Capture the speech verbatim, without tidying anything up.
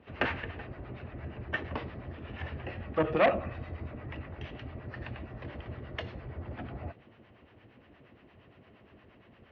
Lift it up.